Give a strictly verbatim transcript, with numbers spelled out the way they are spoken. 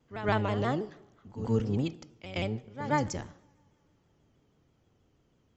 Ramanan, Gurmit, and Raja.